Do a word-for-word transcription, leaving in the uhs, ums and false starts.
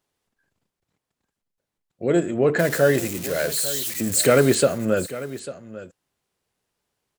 What is what kind of car do you think he drives? It's got to be something that's got to be something that.